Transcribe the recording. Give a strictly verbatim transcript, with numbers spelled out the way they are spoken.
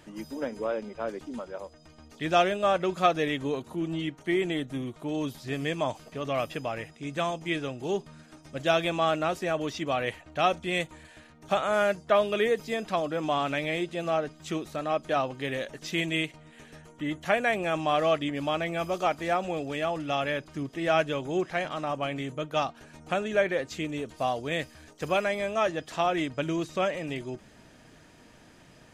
ရေကူးနိုင်သွားတဲ့အနေအထားတွေရှိမှာဗျဟုတ်ဒေသရင်းကဒုက္ခသည်တွေကိုအကူအညီပေးနေသူကိုဇင်မင်းမောင်ပြောသွားတာဖြစ်ပါတယ်ဒီအကြောင်းအပြည့်စုံကိုမကြာခင်မှာနားဆင်ရဖို့ရှိပါတယ်ဒါအပြင်ဖအံတောင်ကလေးအကျဉ်းထောင်တွင်းမှာနိုင်ငံရေးကျင်းသားတို့ဆန္ဒပြခဲ့တဲ့အခြေအနေဒီထိုင်းနိုင်ငံမှာတော့ဒီမြန်မာနိုင်ငံဘက်ကတရားမဝင်ဝင်ရောက်လာတဲ့သူတရာကျော်ကိုထိုင်းအာဏာပိုင်တွေဘက်ကဖမ်းဆီးလိုက်တဲ့အခြေအနေအပါအဝင်ဂျပန်နိုင်ငံကယထာတွေဘယ်လိုစွမ်းအင်တွေကို